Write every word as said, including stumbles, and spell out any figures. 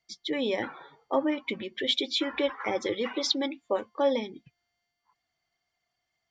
Stuyer away to be prostituted as a replacement for Colleen.